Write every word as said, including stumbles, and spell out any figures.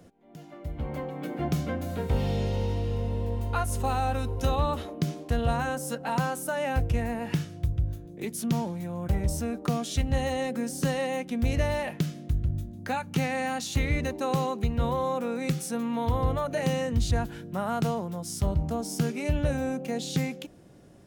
アスファルト照らす朝焼け、いつもより少し寝癖気味で駆け足で飛び乗るいつもの電車、窓の外すぎる景色